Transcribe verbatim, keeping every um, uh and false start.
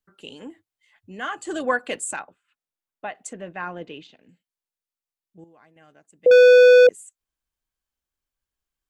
working, not to the work itself, but to the validation. Ooh, I know that's a big